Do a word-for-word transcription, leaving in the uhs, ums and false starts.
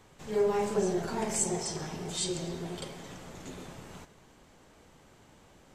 Your wife was in a car accident tonight and she didn't make it.